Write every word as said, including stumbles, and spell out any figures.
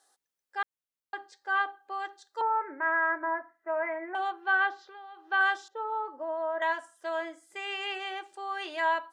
Kapoč, kapočko, mama soy lovaš, lovaš, ogora soy si, fuja